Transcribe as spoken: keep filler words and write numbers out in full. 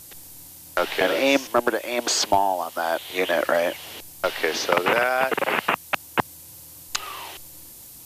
Okay. And aim, remember to aim small on that unit, right? Okay, so that...